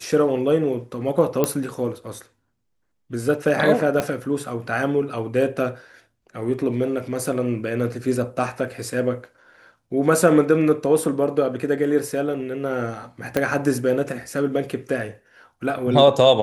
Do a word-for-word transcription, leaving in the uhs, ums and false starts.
الشراء اونلاين ومواقع التواصل دي خالص اصلا، بالذات في اي حاجه فيها اه. دفع فلوس او تعامل او داتا، او يطلب منك مثلا بيانات الفيزا بتاعتك، حسابك. ومثلا من ضمن التواصل برضو قبل كده جالي رساله ان انا محتاج احدث بيانات الحساب البنكي بتاعي. لا اه وال... طبعا.